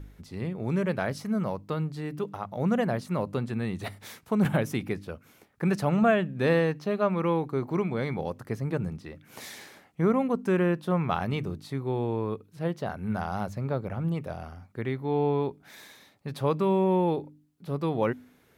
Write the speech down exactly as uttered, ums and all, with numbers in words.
오늘의 날씨는 어떤지도 아 오늘의 날씨는 어떤지는 이제 폰으로 알 수 있겠죠. 근데 정말 내 체감으로 그 구름 모양이 뭐 어떻게 생겼는지 이런 것들을 좀 많이 놓치고 살지 않나 생각을 합니다. 그리고 저도 저도 월